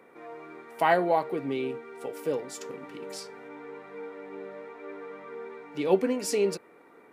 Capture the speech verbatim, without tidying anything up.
Firewalk with Me fulfills Twin Peaks. The opening scenes